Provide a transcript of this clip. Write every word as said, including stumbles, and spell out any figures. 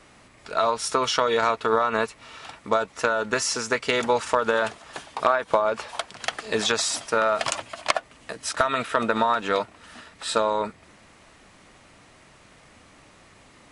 I'll still show you how to run it, but uh, this is the cable for the iPod. It's just uh, it's coming from the module, so